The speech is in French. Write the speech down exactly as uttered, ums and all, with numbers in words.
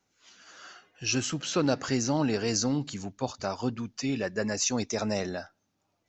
Je soupçonne à présent les raisons qui vous portent à redouter la damnation éternelle.